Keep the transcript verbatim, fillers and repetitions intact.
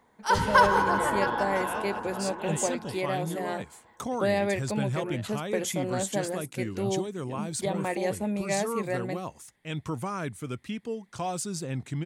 cosa cierta es que, pues, no con and cualquiera, o simplifying your sea, life. puede Corient haber has been como que helping muchas high achievers personas a just las like que you tú enjoy their lives more llamarías fully, amigas y preserve their realmente wealth, and provide for the people, causes, and communities